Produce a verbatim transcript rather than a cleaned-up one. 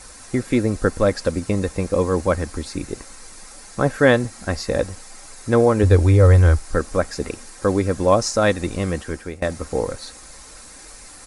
Here, feeling perplexed, I began to think over what had preceded. "My friend," I said, "no wonder that we are in a perplexity, for we have lost sight of the image which we had before us."